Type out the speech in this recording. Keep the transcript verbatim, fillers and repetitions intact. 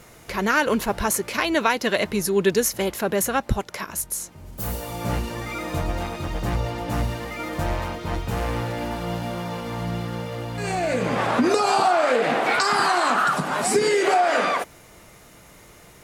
Kanal und verpasse keine weitere Episode des Weltverbesserer-Podcasts. neun, acht, sieben